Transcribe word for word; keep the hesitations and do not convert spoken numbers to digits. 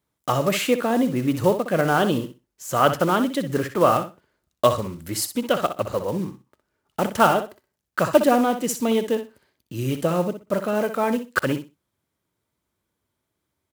आवश्यकानि विविधोपकरणानि साधनानि च दृष्ट्वा अहं विस्मितः अभवम्। अर्थात् कः जानाति स्म यत् एतावत् प्रकारकाणि खनि